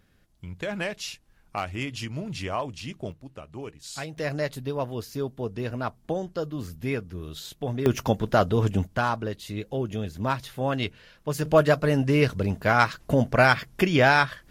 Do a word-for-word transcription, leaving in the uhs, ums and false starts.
Internet, a rede mundial de computadores. A internet deu a você o poder na ponta dos dedos. Por meio de computador, de um tablet ou de um smartphone, você pode aprender, brincar, comprar, criar